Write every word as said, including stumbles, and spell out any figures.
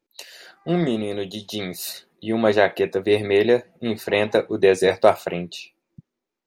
Um menino de jeans e uma jaqueta vermelha enfrenta o deserto à frente.